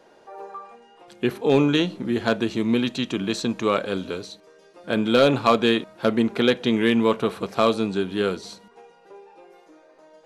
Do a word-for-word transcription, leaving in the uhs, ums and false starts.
If only we had the humility to listen to our elders and learn how they have been collecting rainwater for thousands of years.